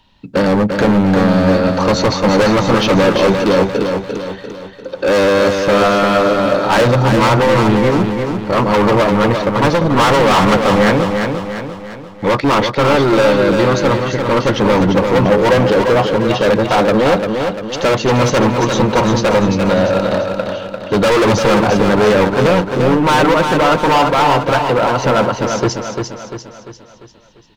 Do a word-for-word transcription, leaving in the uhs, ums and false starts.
آه، ممكن آه، اتخصص في مجال مثلا شبه الاي تي او كده. آه، فعايز اخد معاه لغة انجليزي، تمام، او لغة الماني. بصراحة عايز اخد معاه لغة عامة يعني، واطلع اشتغل آه، دي مثلا في شركة مثلا شبه فودافون او اورنج او كده، عشان دي شركات عالمية. اشتغل فيهم مثلا كول سنتر مثلا آه، لدولة مثلا أجنبية أو كده، ومع الوقت بقى طبعا بقى هترحي بقى مثلا أبقى اسيستنت